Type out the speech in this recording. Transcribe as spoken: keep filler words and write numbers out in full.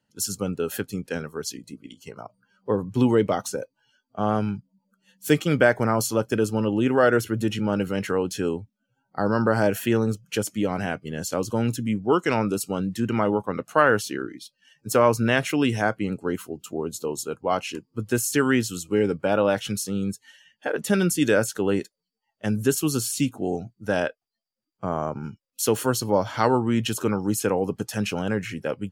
This is when the fifteenth anniversary D V D came out, or Blu-ray box set. Um, thinking back when I was selected as one of the lead writers for Digimon Adventure oh two, I remember I had feelings just beyond happiness. I was going to be working on this one due to my work on the prior series, and so I was naturally happy and grateful towards those that watched it. But this series was where the battle action scenes had a tendency to escalate, and this was a sequel that... Um, so first of all, how are we just going to reset all the potential energy that we